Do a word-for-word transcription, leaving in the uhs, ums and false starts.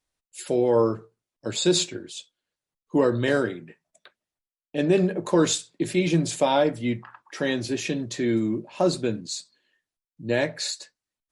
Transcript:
for our sisters who are married. And then, of course, Ephesians five, you transition to husbands next.